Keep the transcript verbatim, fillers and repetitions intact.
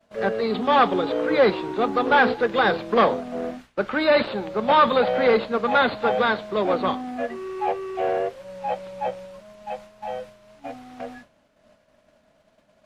at these marvelous creations of the master glass blower. The creation, the marvelous creation of the master glass blower's art.